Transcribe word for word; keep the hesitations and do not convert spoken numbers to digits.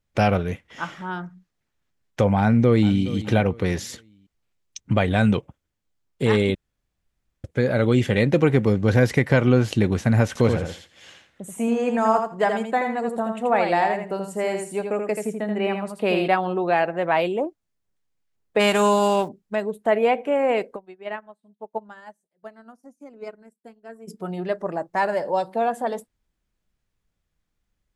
tarde, Ajá. tomando y, y claro, pues bailando. Ah, Eh, pues, algo diferente porque pues vos sabes que a Carlos le gustan esas cosas. sí, no, ya a mí también me gusta mucho bailar, entonces yo creo que sí tendríamos que ir a un lugar de baile, pero me gustaría que conviviéramos un poco más. Bueno, no sé si el viernes tengas disponible por la tarde o a qué hora sales.